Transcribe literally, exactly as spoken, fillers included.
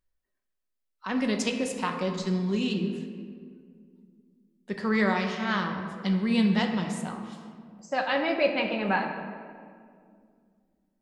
I'm going to take this package and leave the career I have and reinvent myself. So I may be thinking about